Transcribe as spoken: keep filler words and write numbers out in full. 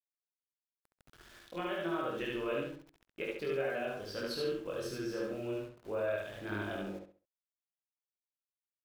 طبعا عندنا هذا الجدول يعتمد على تسلسل واسم الزبون وهنا النمو.